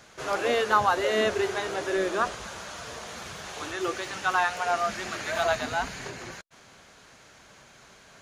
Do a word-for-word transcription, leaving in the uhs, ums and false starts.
ನೋಡ್ರಿ ನಾವು ಅದೇ ಬ್ರಿಡ್ಜ್ ಮೇಲೆ ಬಂದಿದ್ದೀವಿ ಈಗ. ಒಂದೇ ಲೊಕೇಶನ್ ಕಾಲ ಹೆಂಗೆ ಮಾಡ್ಯಾರ ನೋಡ್ರಿ, ಮಂದಿ ಕಾಲಾಗೆಲ್ಲ